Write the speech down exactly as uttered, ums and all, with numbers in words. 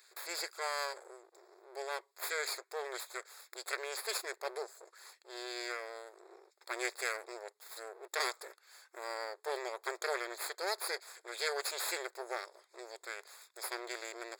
физика была все еще полностью детерминистичной по духу, и понятие ну, вот, утраты э, полного контроля над ситуацией людей очень сильно пугало. Ну, вот, и, на самом деле именно